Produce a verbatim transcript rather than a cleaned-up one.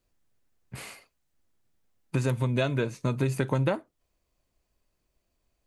Desenfundé antes, ¿no te diste cuenta?